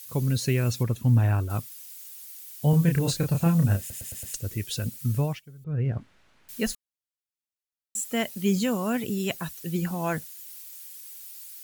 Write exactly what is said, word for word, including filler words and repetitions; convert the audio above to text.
kommunicera, svårt att få med alla. Om vi då ska ta fram de här första tipsen, var ska vi börja? Det vi gör är att vi har